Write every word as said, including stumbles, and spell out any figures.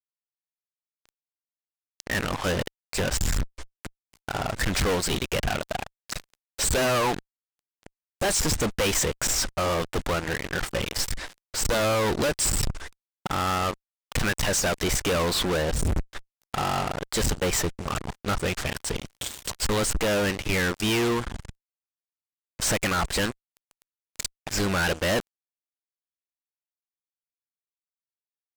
and I'll hit just uh, Control Z to get out of that. So that's just the basics of the Blender interface. So let's uh, kind of test out these skills with uh, just a basic model, nothing fancy. So let's go in here, View, second option, zoom out a bit.